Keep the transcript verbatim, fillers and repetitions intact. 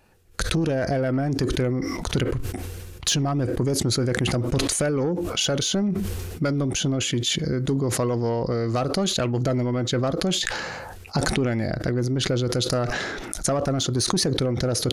które elementy, które, które trzymamy, powiedzmy sobie, w jakimś tam portfelu szerszym, będą przynosić długofalowo wartość albo w danym momencie wartość, a które nie. Tak więc myślę, że też ta cała ta nasza dyskusja, którą teraz toczymy,